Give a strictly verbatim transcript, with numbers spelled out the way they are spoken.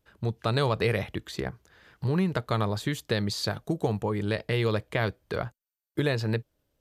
mutta ne ovat erehdyksiä. Munintakanalla systeemissä kukonpojille ei ole käyttöä. Yleensä ne